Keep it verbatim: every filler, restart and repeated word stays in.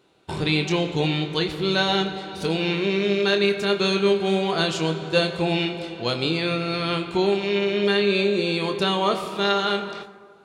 يخرجكم طفلا ثم لتبلغوا أشدكم ومنكم من يتوفى